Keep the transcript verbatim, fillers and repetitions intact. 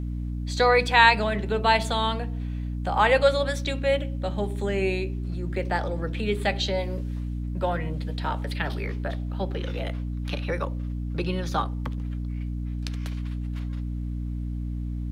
story tag going to the goodbye song. The audio goes a little bit stupid, but hopefully you get that little repeated section going into the top. It's kind of weird, but hopefully you'll get it. Okay, here we go. Beginning of the song.